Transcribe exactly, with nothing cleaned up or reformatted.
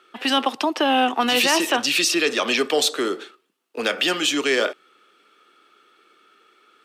Plus importante euh, en Alsace ? Difficile, difficile à dire, mais je pense qu'on a bien mesuré